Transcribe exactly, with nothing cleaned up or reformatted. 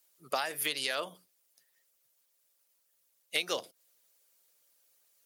by video. Engel.